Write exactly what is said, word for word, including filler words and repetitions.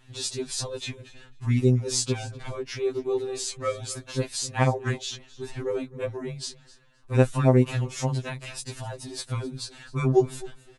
majesty of solitude, breathing the stern poetry of the wilderness, rose the cliffs, now rich with heroic memories, where the fiery Count Frontenac cast defiance at his foes, where Wolfe